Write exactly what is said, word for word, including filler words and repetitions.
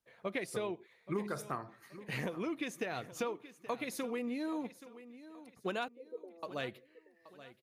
Okay, so, so Lucastown. Lucastown. So okay, so when you when I like like